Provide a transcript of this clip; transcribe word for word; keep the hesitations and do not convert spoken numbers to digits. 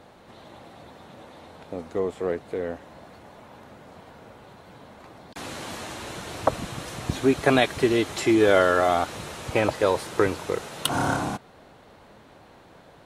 It goes right there. So we connected it to our uh, handheld sprinkler.